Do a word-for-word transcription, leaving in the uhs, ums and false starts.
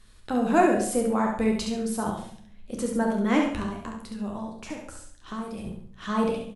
"Oh ho," said Whitebird to himself, "it is Mother Magpie up to her old tricks, hiding, hiding."